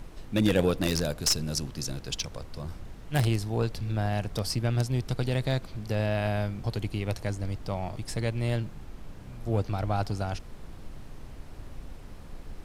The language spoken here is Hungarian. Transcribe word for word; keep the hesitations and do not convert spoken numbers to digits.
Mennyire volt nehéz elköszönni az U tizenötös csapattól? Nehéz volt, mert a szívemhez nőttek a gyerekek, de hatodik évet kezdem itt a X-Szegednél, volt már változás.